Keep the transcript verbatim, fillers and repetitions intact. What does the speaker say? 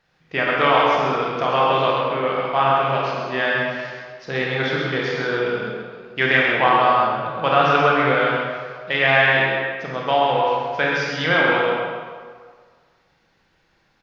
点了多少次，找到多少个，花了多少时间，所以那个数据也是有点五花八门。我当时问那个 A I 怎么帮我分析，因为我